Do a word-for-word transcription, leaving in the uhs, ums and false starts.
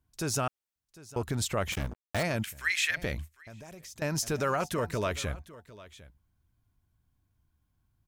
design, construction, and free shipping. And that extends to their outdoor collection.